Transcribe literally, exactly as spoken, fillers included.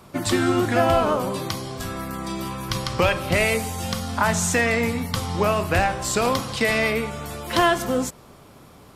to go. But hey, I say, well, that's okay, 'cause we'll